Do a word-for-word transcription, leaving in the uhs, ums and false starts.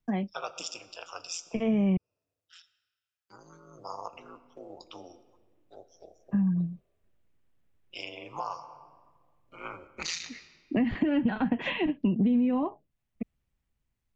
はい。上がってきてるみたいな感じですね。ええ、うーん、なるほど。ほうほうほう。うん。えー、まあ、うん。な微妙